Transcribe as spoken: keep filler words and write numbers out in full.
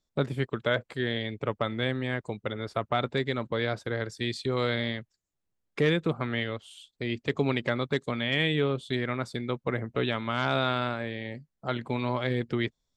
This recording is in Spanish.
las dificultades que entró pandemia, comprendo esa parte que no podías hacer ejercicio. Eh, ¿qué de tus amigos? ¿Seguiste comunicándote con ellos? ¿Siguieron haciendo, por ejemplo, llamada? Eh, algunos, eh, tuviste